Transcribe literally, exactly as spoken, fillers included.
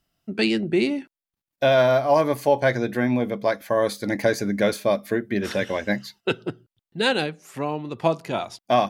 B and beer? Uh, I'll have a four-pack of the Dreamweaver Black Forest and a case of the Ghost Fart fruit beer to take away, thanks. no, no, from the podcast. Oh,